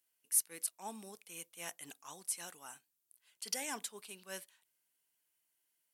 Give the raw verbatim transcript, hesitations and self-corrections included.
Experts on Motetea in Aotearoa. Today I'm talking with